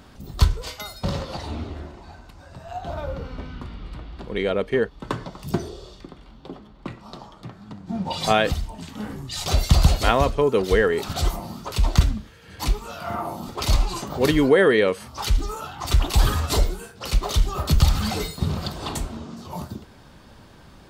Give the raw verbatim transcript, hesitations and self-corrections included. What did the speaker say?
What do you got up here? Uh, Malapo the Wary. What are you wary of?